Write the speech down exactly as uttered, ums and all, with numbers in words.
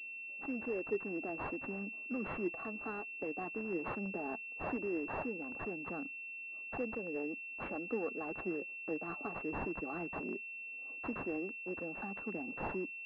世界最近一段时间陆续刊发北大毕业生的系列信仰见证，见证人全部来自北大化学系九二级，之前已经发出两期，